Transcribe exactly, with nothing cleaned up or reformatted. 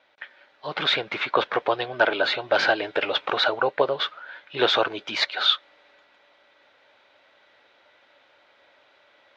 Otros científicos proponen una relación basal entre los prosaurópodos y los ornitisquios.